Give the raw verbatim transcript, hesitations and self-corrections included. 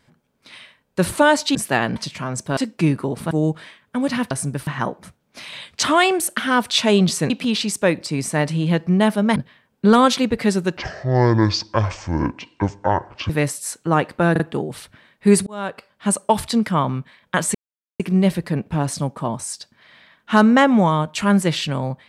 The first user then to transfer to Google for and would have a person before help. Times have changed since. The G P she spoke to said he had never met, largely because of the tireless effort of activists like Bergdorf, whose work has often come at significant personal cost. Her memoir, Transitional,